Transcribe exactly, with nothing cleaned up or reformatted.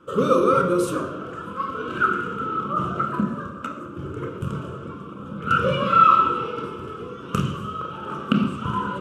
Oui, oui, bien sûr.